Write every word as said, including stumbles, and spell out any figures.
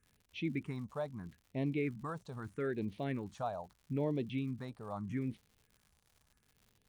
She became pregnant and gave birth to her third and final child, Norma Jean Baker, on June